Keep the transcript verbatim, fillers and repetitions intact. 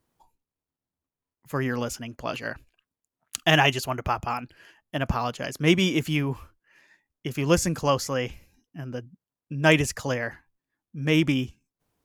for your listening pleasure. And I just wanted to pop on and apologize. Maybe if you if you listen closely and the night is clear, maybe